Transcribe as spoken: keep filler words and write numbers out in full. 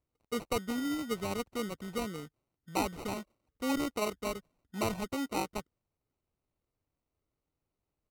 اس تبدیلی وزارت کے نتیجے میں بادشاہ پورے طور پر مرہٹوں کا